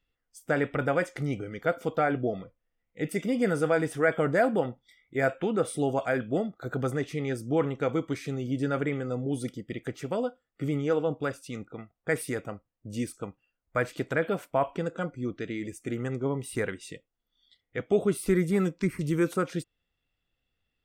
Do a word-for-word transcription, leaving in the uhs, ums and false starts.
стали продавать книгами, как фотоальбомы. Эти книги назывались Record Album, и оттуда слово «альбом», как обозначение сборника, выпущенной единовременно музыки, перекочевало к виниловым пластинкам, кассетам, дискам, пачке треков в папке на компьютере или стриминговом сервисе. Эпоху с середины тысяча девятьсот шестидесятых